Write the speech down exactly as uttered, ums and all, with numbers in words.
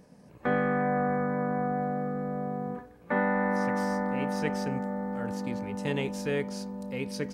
Six, eight, six, and or excuse me, ten, eight, six, eight, six.